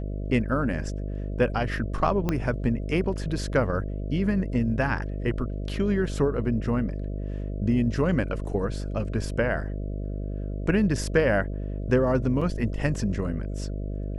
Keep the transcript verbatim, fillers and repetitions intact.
in earnest that I should probably have been able to discover, even in that, a peculiar sort of enjoyment, the enjoyment, of course, of despair. But in despair, there are the most intense enjoyments.